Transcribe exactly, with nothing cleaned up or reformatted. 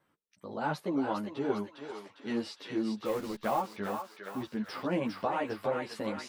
The last thing we want to do is to go to a doctor who's been trained by the very same